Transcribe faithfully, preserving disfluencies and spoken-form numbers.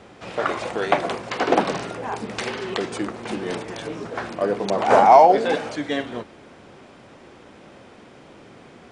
Fucking crazy. Yeah. Play two, two games. I got to put my. Wow. Two games.